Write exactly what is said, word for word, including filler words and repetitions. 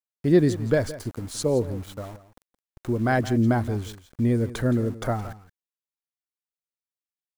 He did his best to console himself, to imagine matters near the turn of the tide.